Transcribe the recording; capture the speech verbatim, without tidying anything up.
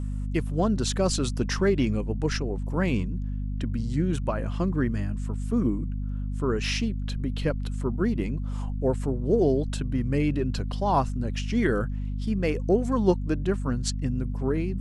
If one discusses the trading of a bushel of grain to be used by a hungry man for food, for a sheep to be kept for breeding, or for wool to be made into cloth next year, he may overlook the difference in the grade